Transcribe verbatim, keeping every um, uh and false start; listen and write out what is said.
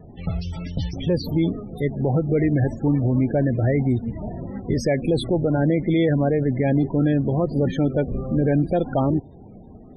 Atlas भी एक बहुत बड़ी महत्वपूर्ण भूमिका निभाएगी। इस एटलस को बनाने के लिए हमारे वैज्ञानिकों ने बहुत वर्षों तक निरंतर काम